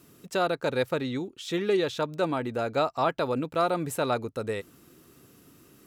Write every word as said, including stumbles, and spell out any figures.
ಮೇಲ್ವಿಚಾರಕ ರೆಫರಿಯು ಶಿಳ್ಳೆಯ ಶಬ್ದ ಮಾಡಿದಾಗ ಆಟವನ್ನು ಪ್ರಾರಂಭಿಸಲಾಗುತ್ತದೆ.